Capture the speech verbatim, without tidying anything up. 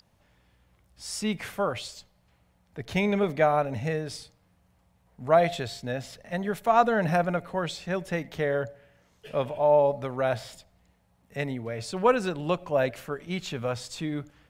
Seek first the kingdom of God and his righteousness, and your Father in heaven, of course, he'll take care of all the rest anyway. So what does it look like for each of us to